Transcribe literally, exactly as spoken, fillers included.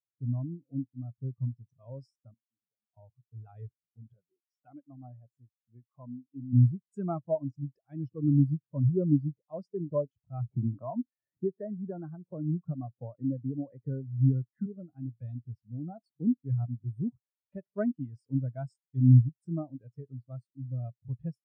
genommen und im April kommt es jetzt raus, damit sind wir auch live unterwegs. Damit nochmal herzlich willkommen im Musikzimmer. Vor uns liegt eine Stunde Musik von hier, Musik aus dem deutschsprachigen Raum. Wir stellen wieder eine Handvoll Newcomer vor in der Demo-Ecke. Wir küren eine Band des Monats und wir haben Besuch. Cat Frankie ist unser Gast im Musikzimmer und erzählt uns was über Protest